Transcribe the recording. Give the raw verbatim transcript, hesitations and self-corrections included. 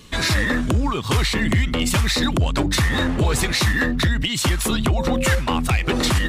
时无论何时与你相识我都值，我姓石，执笔写词犹如骏马在奔驰。